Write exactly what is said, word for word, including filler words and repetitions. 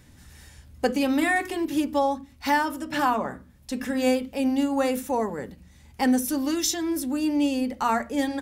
But the American people have the power to create a new way forward, and the solutions we need are in